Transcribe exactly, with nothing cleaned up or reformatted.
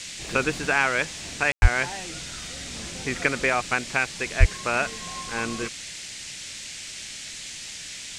So this is Aris. Hey Aris. Hey. He's going to be our fantastic expert. And